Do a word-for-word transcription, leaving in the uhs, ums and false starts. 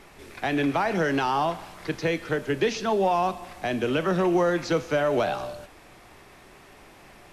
And invite her now to take her traditional walk and deliver her words of farewell.